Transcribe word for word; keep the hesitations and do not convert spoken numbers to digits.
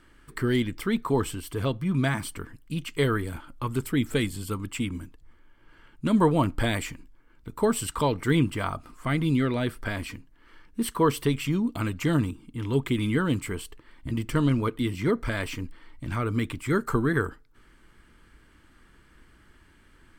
We've created three courses to help you master each area of the three phases of achievement. Number one, passion. The course is called Dream Job, Finding Your Life Passion. This course takes you on a journey in locating your interest and determine what is your passion and how to make it your career.